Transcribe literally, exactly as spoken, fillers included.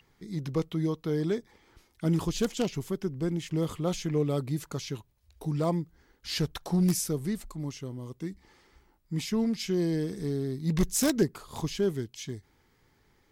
ההתבטאויות האלה. אני חושב שהשופטת בייניש לא יכלה שלא להגיב כאשר כולם שתקו מסביב, כמו שאמרתי, משום שהיא בצדק חושבת